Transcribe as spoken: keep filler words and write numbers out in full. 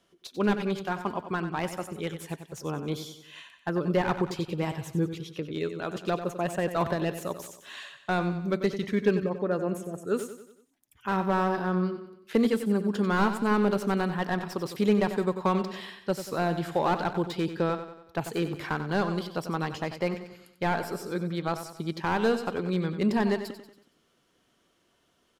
unabhängig davon, ob man weiß, was ein E-Rezept ist oder nicht. Also in der Apotheke wäre das möglich gewesen. Also ich glaube, das weiß ja jetzt auch der Letzte, ob es ähm, wirklich die Tüte, ein Block oder sonst was ist. Aber ähm, finde ich, ist es eine gute Maßnahme, dass man dann halt einfach so das Feeling dafür bekommt, dass äh, die Vorortapotheke das eben kann, ne? Und nicht, dass man dann gleich denkt, ja, es ist irgendwie was Digitales, hat irgendwie mit dem Internet